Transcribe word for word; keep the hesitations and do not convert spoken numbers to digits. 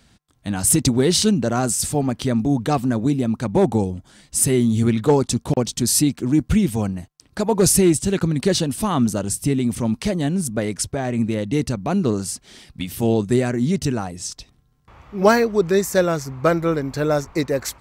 in a situation that has former Kiambu Governor William Kabogo saying he will go to court to seek reprieve on. Kabogo says telecommunication firms are stealing from Kenyans by expiring their data bundles before they are utilized. Why would they sell us bundle and tell us it expires?